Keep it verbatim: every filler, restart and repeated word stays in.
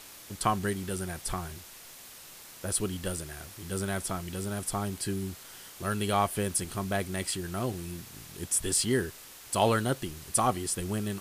And Tom Brady doesn't have time. That's what he doesn't have. He doesn't have time. He doesn't have time to learn the offense and come back next year. No, it's this year. It's all or nothing. It's obvious. They win in